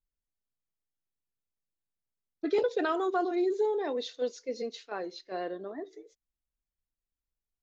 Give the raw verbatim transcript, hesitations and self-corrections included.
Porque no final não valorizam, né, o esforço que a gente faz, cara. Não é assim.